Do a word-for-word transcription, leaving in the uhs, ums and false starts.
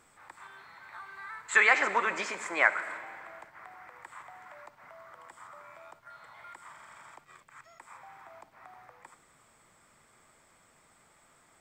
Все, я сейчас буду десять снег.